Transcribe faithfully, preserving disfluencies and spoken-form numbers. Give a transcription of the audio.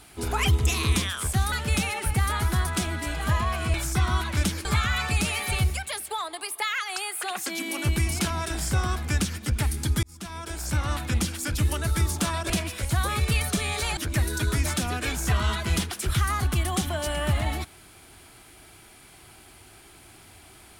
Breakdown. So I can't stop my baby crying something like it. And you just wanna be starting something. I said you wanna be starting something. You got to be starting something. Said you wanna be starting. Talk is willing. You got to be starting something. Too hard to get over.